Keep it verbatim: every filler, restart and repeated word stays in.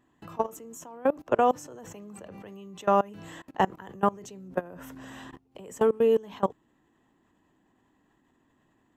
causing sorrow, but also the things that are bringing joy, um, acknowledging both. It's a really helpful